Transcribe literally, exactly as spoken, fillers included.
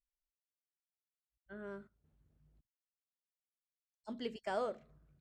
Ajá. Amplificador.